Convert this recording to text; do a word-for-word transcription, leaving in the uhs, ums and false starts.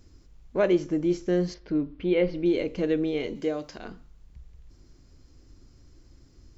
What is the distance to P S B Academy at Delta?